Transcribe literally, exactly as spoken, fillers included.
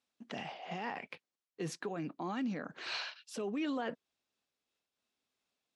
what the heck is going on here? So we let